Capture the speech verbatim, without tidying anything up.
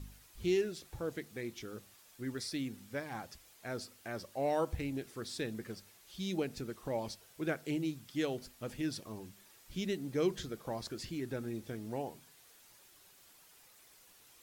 his perfect nature. We receive that as, as our payment for sin because he went to the cross without any guilt of his own. He didn't go to the cross because he had done anything wrong.